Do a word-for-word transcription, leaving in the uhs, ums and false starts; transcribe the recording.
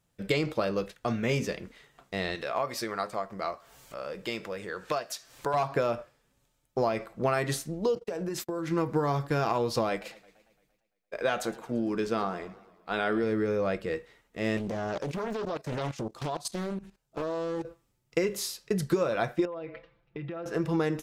gameplay looked amazing. And obviously we're not talking about uh, gameplay here, but Baraka, like, when I just looked at this version of Baraka, I was like, that's a cool design, and I really, really like it. And uh, in terms of, like, the actual costume, uh, it's it's good. I feel like it does implement